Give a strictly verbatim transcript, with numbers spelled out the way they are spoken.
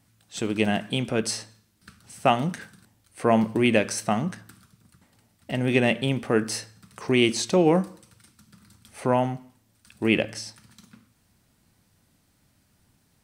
So we're gonna input thunk from Redux thunk, and we're gonna import create store from Redux.